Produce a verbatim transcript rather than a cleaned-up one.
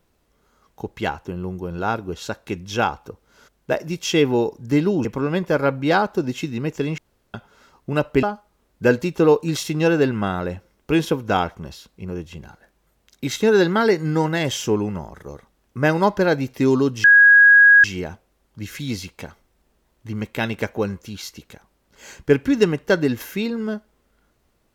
copiato in lungo e in largo e saccheggiato. Beh, dicevo, deluso e probabilmente arrabbiato, decide di mettere in scena una pellicola dal titolo Il Signore del Male, Prince of Darkness in originale. Il Signore del Male non è solo un horror, ma è un'opera di teologia, di fisica, di meccanica quantistica. Per più di metà del film